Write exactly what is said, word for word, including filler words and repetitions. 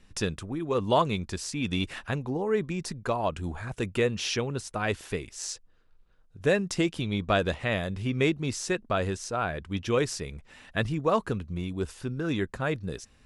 We were longing to see thee, and glory be to God who hath again shown us thy face. Then taking me by the hand, he made me sit by his side, rejoicing, and he welcomed me with familiar kindness.